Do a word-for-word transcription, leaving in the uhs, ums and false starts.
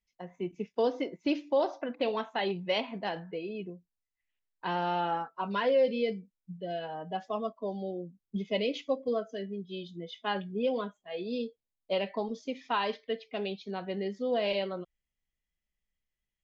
Assim, se fosse, se fosse para ter um açaí verdadeiro, a, a maioria da, da forma como diferentes populações indígenas faziam açaí era como se faz praticamente na Venezuela,